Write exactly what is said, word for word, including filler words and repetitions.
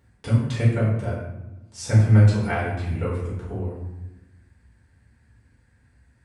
Don't take up that sentimental attitude over the poor.